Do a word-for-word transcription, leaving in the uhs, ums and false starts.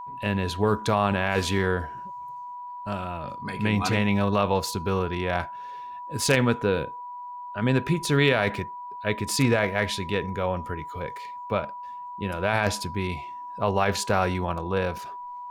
and is worked on as you're uh, maintaining money. A level of stability. Yeah. Same with the, I mean, the pizzeria, I could, I could see that actually getting going pretty quick, but you know, that has to be a lifestyle you want to live.